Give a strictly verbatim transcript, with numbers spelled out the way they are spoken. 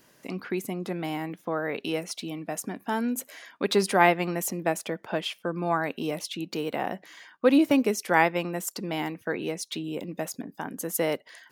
increasing demand for E S G investment funds, which is driving this investor push for more E S G data. What do you think is driving this demand for E S G investment funds? Is it